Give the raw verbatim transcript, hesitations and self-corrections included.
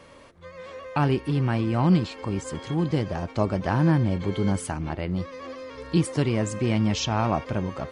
Ali ima i onih koji se trude da toga dana ne budu nasamareni. Istorija zbijanja šala prvog